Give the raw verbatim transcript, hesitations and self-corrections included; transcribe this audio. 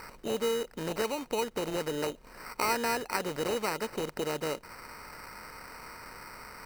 இது மிகவும் போல் தெரியவில்லை, ஆனால் அது விரைவாக சேர்க்கிறது.